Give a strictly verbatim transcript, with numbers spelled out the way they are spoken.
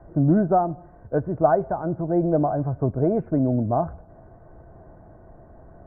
mühsam. Es ist leichter anzuregen, wenn man einfach so Drehschwingungen macht.